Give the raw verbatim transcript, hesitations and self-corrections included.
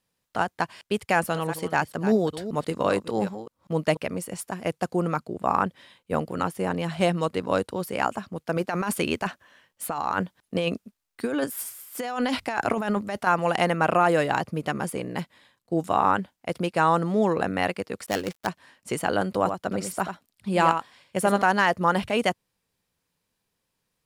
Että pitkään se on ollut sitä, että muut motivoituu mun tekemisestä, että kun mä kuvaan jonkun asian ja he motivoituu sieltä, mutta mitä mä siitä saan, niin kyllä se on ehkä ruvennut vetää mulle enemmän rajoja, että mitä mä sinne kuvaan, että mikä on mulle merkityksellistä sisällön tuottamista. Ja, ja, ja sanotaan näin, että mä oon ehkä itse